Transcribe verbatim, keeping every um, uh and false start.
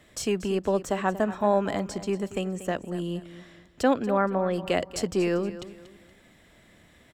to be able to have them home and to do the things that we don't normally get to do.